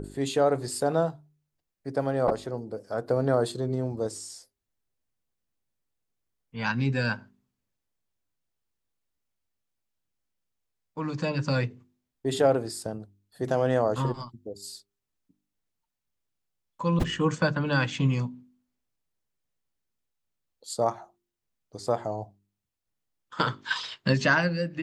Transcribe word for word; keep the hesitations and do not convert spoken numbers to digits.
في شهر في السنة في تمانية وعشرين ب... تمانية وعشرين يوم بس. يعني إيه ده؟ قوله تاني طيب. في شهر في السنة في تمانية وعشرين اه، يوم بس. كل الشهور فيها ثمانية وعشرين يوم. صح. ده صح اهو. مش عارف.